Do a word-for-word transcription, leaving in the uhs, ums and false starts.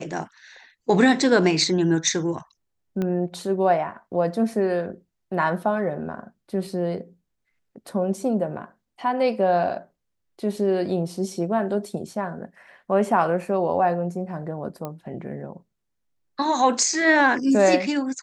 的。我不知道这个美食你有没有吃过？嗯，吃过呀，我就是南方人嘛，就是重庆的嘛，他那个就是饮食习惯都挺像的。我小的时候，我外公经常跟我做粉蒸肉。哦，好吃啊！你既可对以